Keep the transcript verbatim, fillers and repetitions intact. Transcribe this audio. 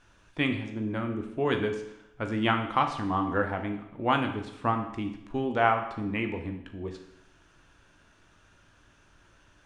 Thing has been known before this as a young costermonger having one of his front teeth pulled out to enable him to whistle.